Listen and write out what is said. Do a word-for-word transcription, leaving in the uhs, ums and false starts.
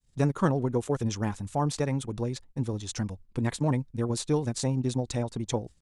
Then the colonel would go forth in his wrath, and farmsteadings would blaze, and villages tremble. But next morning there was still that same dismal tale to be told.